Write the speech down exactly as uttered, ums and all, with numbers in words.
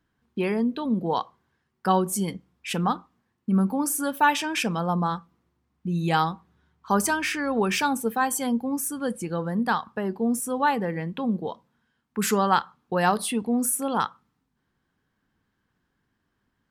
别人动过。高进，什么？你们公司发生什么了吗？李阳，好像是我上次发现公司的几个文档被公司外的人动过。不说了，我要去公司了。